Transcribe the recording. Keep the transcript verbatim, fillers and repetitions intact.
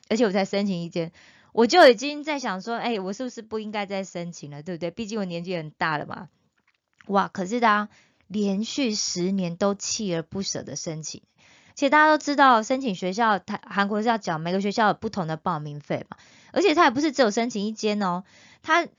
而且我才申请一间，我就已经在想说，哎，我是不是不应该再申请了，对不对？毕竟我年纪很大了嘛。哇，可是他连续十年都锲而不舍的申请。且大家都知道，申请学校，韩国是要缴每个学校有不同的报名费嘛，而且他也不是只有申请一间哦，他